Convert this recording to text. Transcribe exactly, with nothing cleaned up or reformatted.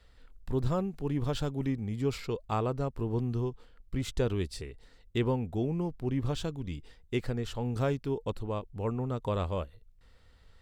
প্রধান পরিভাষাগুলির নিজস্ব আলাদা প্রবন্ধ পৃষ্ঠা রয়েছে এবং গৌণ পরিভাষাগুলি এখানে সংজ্ঞায়িত অথবা বর্ণনা করা হয়।